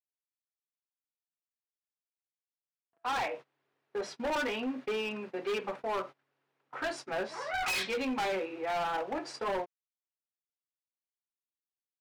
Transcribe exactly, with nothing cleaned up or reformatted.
Hi. This morning, being the day before Christmas, I'm getting my uh, wood stove